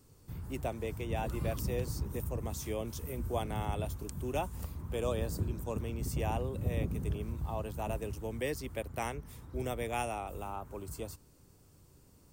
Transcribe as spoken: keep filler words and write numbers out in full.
i també que hi ha diverses deformacions en quant a l'estructura, però és l'informe inicial eh, que tenim a hores d'ara dels bombers i, per tant, una vegada la policia